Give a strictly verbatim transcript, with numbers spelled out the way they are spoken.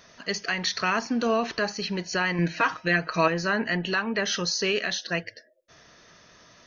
ist ein Straßendorf, das sich mit seinen Fachwerkhäusern entlang der Chaussee erstreckt.